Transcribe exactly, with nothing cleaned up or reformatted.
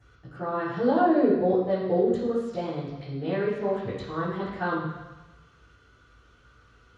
A cry, "Hello!" brought them all to a stand, and Mary thought her time had come.